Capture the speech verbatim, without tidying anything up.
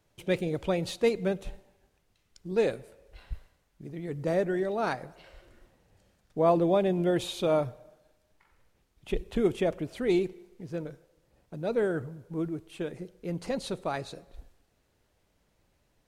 It's making a plain statement, live. Either you're dead or you're alive. While the one in verse uh, two of chapter three is in a, another mood which uh, intensifies it.